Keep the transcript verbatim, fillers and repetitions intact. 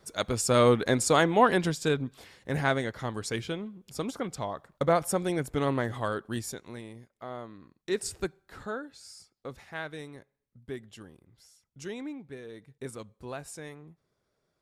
episode. And so I'm more interested in having a conversation. So I'm just going to talk about something that's been on my heart recently. Um, it's the curse of having big dreams. Dreaming big is a blessing